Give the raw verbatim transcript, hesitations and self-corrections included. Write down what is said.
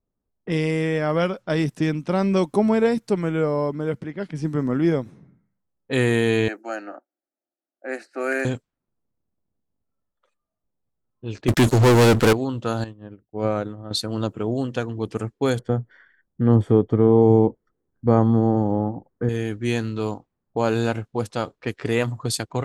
Eh, a ver, ahí estoy entrando. ¿Cómo era esto? ¿Me lo, me lo explicás que siempre me olvido? Eh, bueno, esto es el típico juego de preguntas en el cual nos hacen una pregunta con cuatro respuestas. Nosotros vamos eh, viendo cuál es la respuesta que creemos que sea